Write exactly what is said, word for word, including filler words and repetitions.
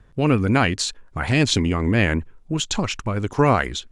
One of the knights, a handsome young man, was touched by the cries.